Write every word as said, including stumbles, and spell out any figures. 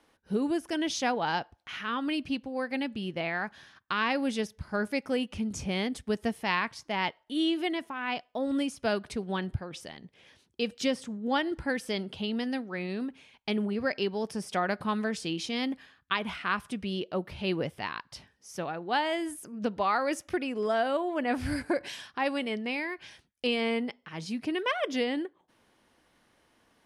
who was going to show up, how many people were going to be there. I was just perfectly content with the fact that even if I only spoke to one person, if just one person came in the room and we were able to start a conversation, I'd have to be okay with that. So I was, the bar was pretty low whenever I went in there. And as you can imagine,